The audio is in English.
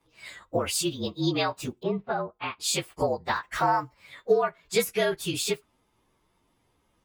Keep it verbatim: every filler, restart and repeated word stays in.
or shooting an email to info at shift gold dot com, or just go to shift